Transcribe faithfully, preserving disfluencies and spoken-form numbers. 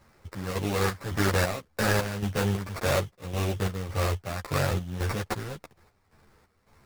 field where to figure it out, and then we just add a little bit of uh, background music to it.